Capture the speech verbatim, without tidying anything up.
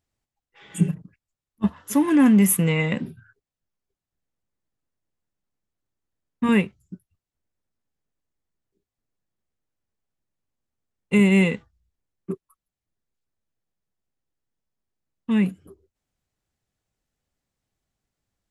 あ、そうなんですね。はい。ええ、はい。